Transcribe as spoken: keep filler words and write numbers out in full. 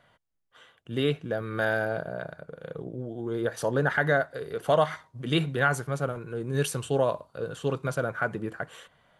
ليه لما ويحصل لنا حاجه فرح، ليه بنعزف مثلا، نرسم صوره صوره مثلا حد بيضحك؟